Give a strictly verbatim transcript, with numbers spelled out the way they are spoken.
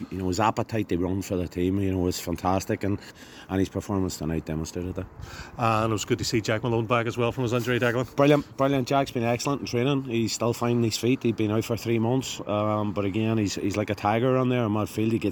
You know, his appetite to run for the team, you know, was fantastic, and, and his performance tonight demonstrated that. Uh, and it was good to see Jack Malone back as well from his injury, Declan. Brilliant, brilliant. Jack's been excellent in training. He's still finding his feet. He'd been out for three months, um, but again, he's he's like a tiger on there in midfield. He gets